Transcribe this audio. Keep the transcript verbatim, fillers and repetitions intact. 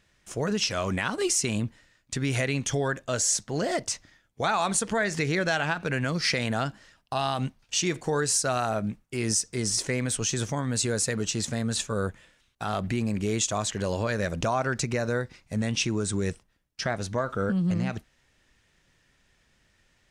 for the show. Now they seem to be heading toward a split. Wow, I'm surprised to hear that happen to no Shayna. Um, she, of course, um, is is famous. Well, she's a former Miss U S A, but she's famous for uh, being engaged to Oscar De La Hoya. They have a daughter together, and then she was with Travis Barker, mm-hmm. and they have a